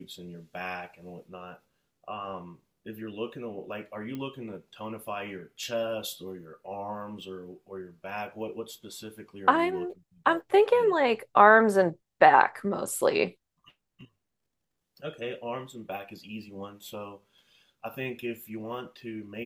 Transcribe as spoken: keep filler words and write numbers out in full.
and your back and whatnot. Um, if you're looking to, like, are you looking to tonify your chest or your arms or, or your back? What, what specifically are I'm, you looking for? I'm thinking like arms and back mostly. Okay, arms and back is easy one. So I think if you want to make